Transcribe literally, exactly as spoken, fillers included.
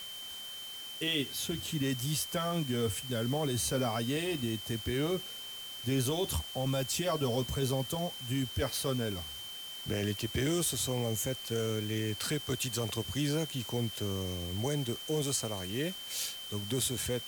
et ce qui les distingue finalement, les salariés des T P E, des autres en matière de représentants du personnel? Ben, les T P E, ce sont en fait euh, les très petites entreprises qui comptent euh, moins de onze salariés. Donc de ce fait,